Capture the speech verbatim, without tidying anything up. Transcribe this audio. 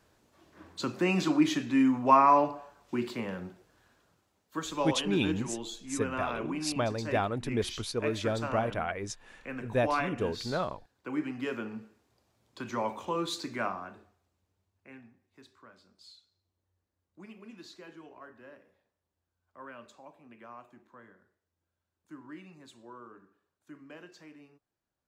Some things that we should do while we can. First of all, Which means, said Baloo, smiling down into Miss Priscilla's young bright eyes, that you don't know. That we've been given to draw close to God and His presence. We need, we need to schedule our day around talking to God through prayer, through reading His Word, through meditating